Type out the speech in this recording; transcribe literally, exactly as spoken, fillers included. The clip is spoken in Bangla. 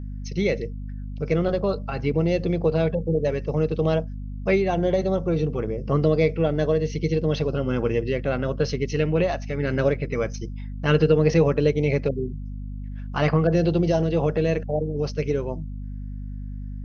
ঠিক আছে। তো কেননা দেখো, আহ, জীবনে তুমি কোথাও একটা পড়ে যাবে, তখন তো তোমার ওই রান্নাটাই তোমার প্রয়োজন পড়বে, তখন তোমাকে একটু রান্না করে যে শিখেছিলে তোমার সে কথা মনে পড়ে যাবে, যে একটা রান্না করতে শিখেছিলাম বলে আজকে আমি রান্না করে খেতে পারছি, নাহলে তো তোমাকে সেই হোটেলে কিনে খেতে হবে। আর এখনকার দিনে তো তুমি জানো যে হোটেলের খাওয়ার অবস্থা কিরকম।